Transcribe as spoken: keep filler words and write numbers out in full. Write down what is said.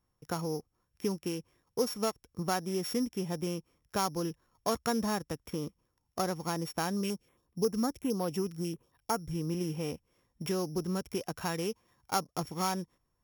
کہو کیونکہ اس وقت وادی سندھ کی حدیں کابل اور قندھار تک تھیں اور افغانستان میں بدھ مت کی موجودگی اب بھی ملی ہے، جو بدھ مت کے اکھاڑے اب افغان